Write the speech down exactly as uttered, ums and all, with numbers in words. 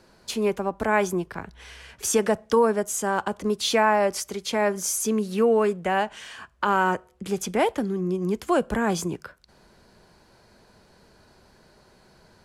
этого праздника. Все готовятся, отмечают, встречают с семьей, да, а для тебя это, ну, не, не твой праздник.